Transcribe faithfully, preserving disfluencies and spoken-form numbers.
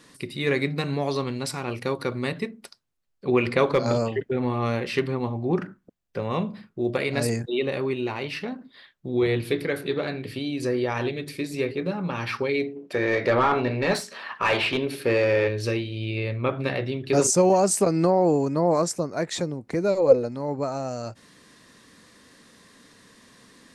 كتيرة جدا، معظم الناس على الكوكب ماتت، والكوكب بقى اه. شبه مه- شبه مهجور. تمام، وباقي ناس ايوه. قليلة قوي اللي عايشة. والفكرة في ايه بقى، ان في زي عالمة فيزياء كده مع شوية آه، جماعة من الناس عايشين في زي مبنى قديم كده. بس هو اصلا نوعه نوعه اصلا اكشن وكده، ولا نوعه بقى